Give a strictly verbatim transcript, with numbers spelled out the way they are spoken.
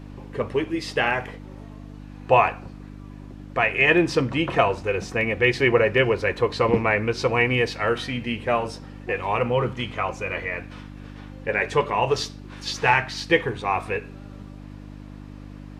completely stack, but by adding some decals to this thing, and basically what I did was I took some of my miscellaneous R C decals and automotive decals that I had, and I took all the st stacked stickers off it,